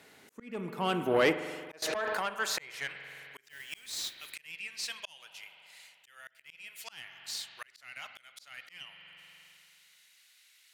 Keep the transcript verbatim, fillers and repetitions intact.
Freedom Convoy has sparked conversation with their use of Canadian symbology. There are Canadian flags, right side up and upside down.